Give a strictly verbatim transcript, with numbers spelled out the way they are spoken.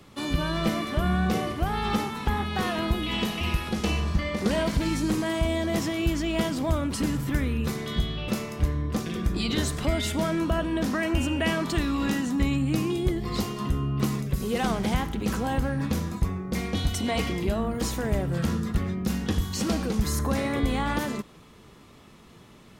Well, pleasing man is easy as one, two, three. You just push one button, it brings him down to his knees. You don't have to be clever to make him yours forever. Just look him square in the eyes.